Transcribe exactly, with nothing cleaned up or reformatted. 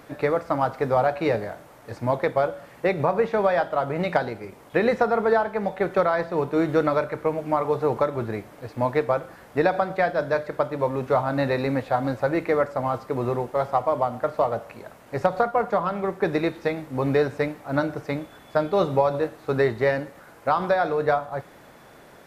केवट समाज के द्वारा किया गया। इस मौके पर एक भव्य शोभा यात्रा भी निकाली गई। रैली सदर बाजार के मुख्य चौराहे से होती हुई जो नगर के प्रमुख मार्गों से होकर गुजरी। इस मौके पर जिला पंचायत अध्यक्ष पति बबलू चौहान ने रैली में शामिल सभी केवट समाज के बुजुर्गों का साफा बांधकर स्वागत किया। इस अवसर पर चौहान ग्रुप के दिलीप सिंह, बुंदेल सिंह, अनंत सिंह, संतोष बौद्ध, सुदेश जैन, रामदयाल ओझा,